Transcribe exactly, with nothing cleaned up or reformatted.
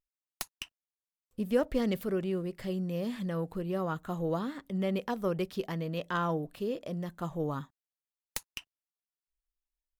Ethiopia nĩ bũrũri ũĩkaine na ũkũria wa kahũa na nĩ athondeki anene a ũkĩ na kahũa.